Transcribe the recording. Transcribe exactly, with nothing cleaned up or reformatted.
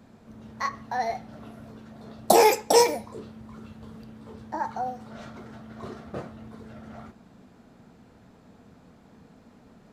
Uh-oh. Uh-oh.